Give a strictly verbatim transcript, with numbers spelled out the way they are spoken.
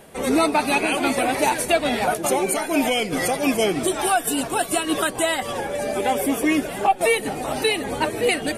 Nyom bagi akan teman saja, setelahnya. Ça convainc, ça convainc. Tout côté, côté alimentaire. Vous avez souffert? En pile, en pile, en pile.